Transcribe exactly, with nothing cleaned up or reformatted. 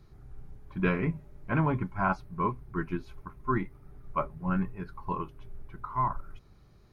Today, anyone can pass both bridges for free, but one is closed to cars.